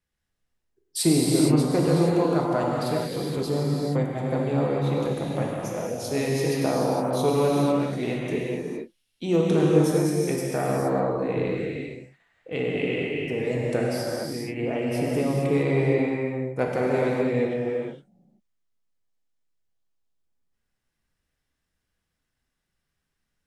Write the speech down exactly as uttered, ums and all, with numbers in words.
Sí, lo que pasa es que allá son por campañas, ¿cierto? Entonces, pues me han cambiado de distintas campañas. A veces he estado solo de atención al cliente y otras veces he estado de, eh, de ventas. Y ahí sí tengo que tratar de vender.